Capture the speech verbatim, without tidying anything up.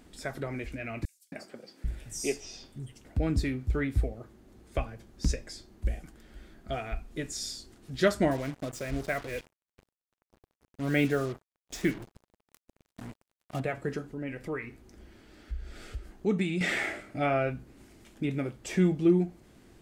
Just have for domination and on tap for this. It's one, two, three, four, five, six. Bam. Uh, it's just Morrowind, let's say, and we'll tap it. Remainder two. Untap creature, remainder three. Would be, uh, need another two blue